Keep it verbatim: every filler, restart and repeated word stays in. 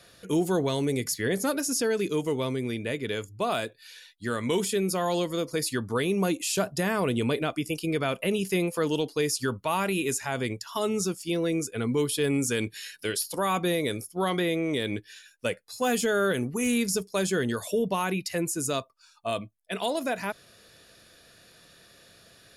overwhelming experience, not necessarily overwhelmingly negative, but your emotions are all over the place. Your brain might shut down and you might not be thinking about anything for a little place. Your body is having tons of feelings and emotions, and there's throbbing and thrumming and like pleasure and waves of pleasure, and your whole body tenses up. Um, and all of that happens.